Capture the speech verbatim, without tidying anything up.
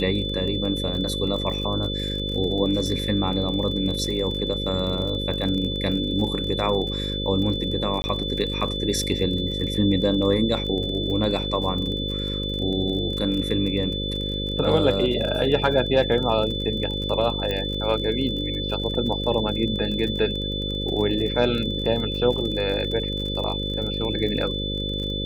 العيد تقريبا، فالناس كلها فرحانه وهو منزل فيلم عن الامراض النفسيه وكده. ف... فكان كان المخرج بتاعه او المنتج بتاعه حاطط حاطط ريسك في, ال... في الفيلم ده ان هو ينجح و... ونجح طبعا و... وكان فيلم جامد. انا اقول لك ايه، اي حاجه فيها كريم عبد العزيز تنجح بصراحه. يعني هو جميل من الشخصيات المحترمه جدا جدا، واللي فعلا بتعمل شغل بيرفكت بصراحه، بتعمل شغل جميل قوي.